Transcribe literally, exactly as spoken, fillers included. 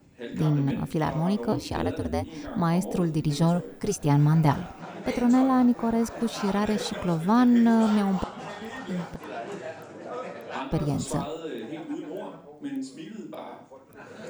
din filarmonică și alături de maestrul dirijor Cristian Mandeal. Petronela Nicorescu și Rareș Șiclovan mi-au împărtășit experiență.